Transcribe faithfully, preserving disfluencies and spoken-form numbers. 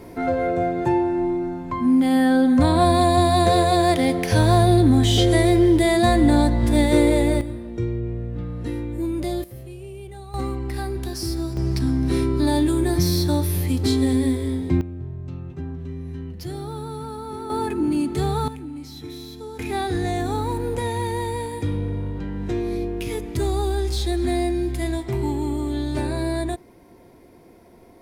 Nel mare calmo scende la notte, un delfino canta sotto la luna soffice. Dormi, dormi, sussurra alle onde che dolcemente lo cullano.